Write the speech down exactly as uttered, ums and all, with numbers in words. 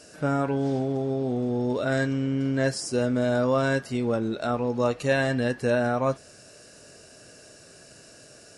كفروا أن السماوات والأرض كانتا رتقا